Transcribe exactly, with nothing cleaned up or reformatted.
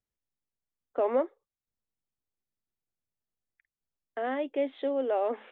¿Cómo? Ay, qué chulo.